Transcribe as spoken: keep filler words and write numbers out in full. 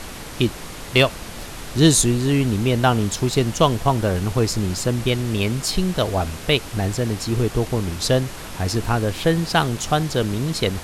一六，日时日运里面让你出现状况的人会是你身边年轻的晚辈，男生的机会多过女生，还是他的身上穿着明显